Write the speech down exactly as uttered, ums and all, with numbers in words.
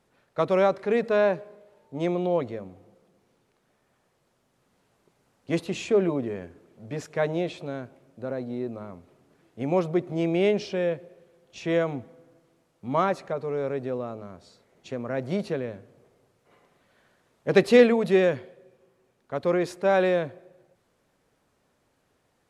которое открыто немногим. Есть еще люди, бесконечно дорогие нам, и, может быть, не меньше, чем мать, которая родила нас, чем родители. Это те люди, которые стали